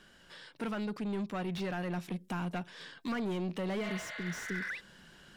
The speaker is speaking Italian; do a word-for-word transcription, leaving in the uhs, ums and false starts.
provando quindi un po' a rigirare la frittata, ma niente, lei ha risposto: